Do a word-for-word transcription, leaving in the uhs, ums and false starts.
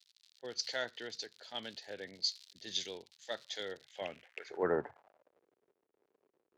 For its characteristic comment headings, a digital Fraktur font was ordered.